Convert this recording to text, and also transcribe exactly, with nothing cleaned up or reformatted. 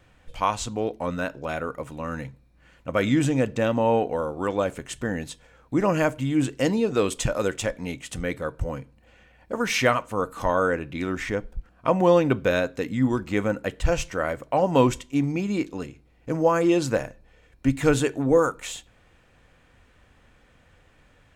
possible on that ladder of learning. Now, by using a demo or a real-life experience, we don't have to use any of those te- other techniques to make our point. Ever shop for a car at a dealership? I'm willing to bet that you were given a test drive almost immediately. And why is that? Because it works.